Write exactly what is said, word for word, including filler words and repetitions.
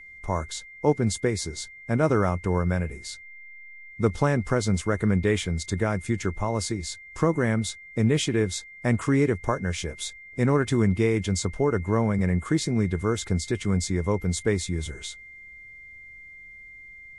parks, open spaces, and other outdoor amenities. The plan presents recommendations to guide future policies, programs, initiatives, and creative partnerships, in order to engage and support a growing and increasingly diverse constituency of open space users.